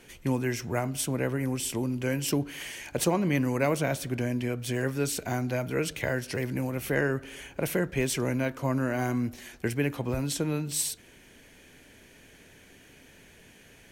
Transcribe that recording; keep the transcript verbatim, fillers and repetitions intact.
you know, there's ramps or whatever, you know, slowing down. So it's on the main road. I was asked to go down to observe this, and uh, there is cars driving, you know, at a fair at a fair pace around that corner. Um, there's been a couple of incidents.